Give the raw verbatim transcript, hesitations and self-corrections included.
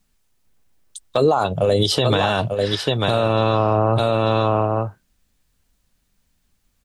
ฝรั่งอะไรอย่างนี้ใช่ไหมฝรั่งอะไรอย่างนี้ใช่ไหมเออเออ